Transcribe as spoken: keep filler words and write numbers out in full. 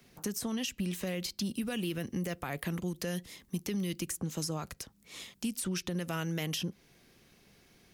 Wartezone Spielfeld die Überlebenden der Balkanroute mit dem Nötigsten versorgt. Die Zustände waren Menschen